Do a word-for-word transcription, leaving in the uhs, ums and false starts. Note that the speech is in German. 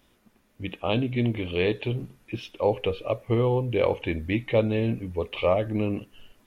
Mit einigen Geräten ist auch das Abhören der auf den B-Kanälen übertragenen